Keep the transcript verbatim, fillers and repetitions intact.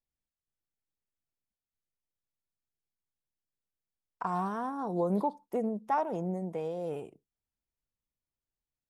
아, 원곡은 따로 있는데,